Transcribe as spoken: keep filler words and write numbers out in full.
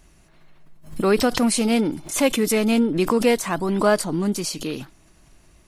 로이터 통신은 새 규제는 미국의 자본과 전문 지식이